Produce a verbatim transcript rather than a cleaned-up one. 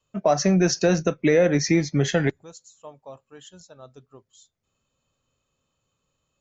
Upon passing this test, the player receives mission requests from corporations and other groups.